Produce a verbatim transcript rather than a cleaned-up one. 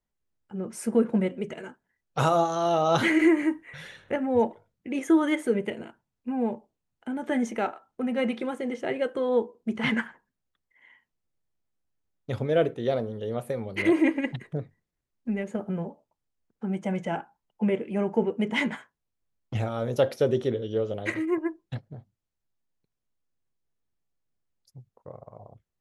あの、すごい褒めるみたいな。あでも、理想ですみたいな。もう、あなたにしかお願いできませんでした。ありがとうみたいな。ー、いや褒められて嫌な人間いませんもんね。で、そう、あの、めちゃめちゃ褒める、喜ぶみたいな。いやー、めちゃくちゃできる営業じゃないですか。そっか。